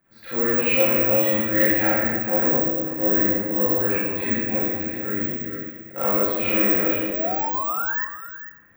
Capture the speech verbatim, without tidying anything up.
tutorial showing how to create a capturing photo for ReadingPro version two point three. Um, this will show you how to